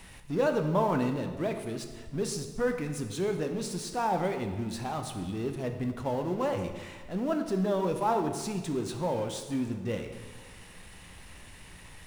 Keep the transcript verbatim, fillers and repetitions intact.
The other morning at breakfast, Missus Perkins observed that Mister Stiver, in whose house we live, had been called away, and wanted to know if I would see to his horse through the day.